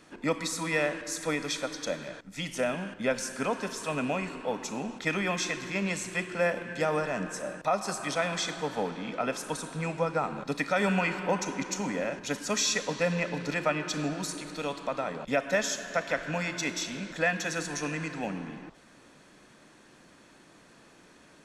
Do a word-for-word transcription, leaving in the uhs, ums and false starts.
I opisuje swoje doświadczenie. Widzę, jak z groty w stronę moich oczu kierują się dwie niezwykle białe ręce. Palce zbliżają się powoli, ale w sposób nieubłagany. Dotykają moich oczu i czuję, że coś się ode mnie odrywa niczym łuski, które odpadają. Ja też, tak jak moje dzieci, klęczę ze złożonymi dłońmi.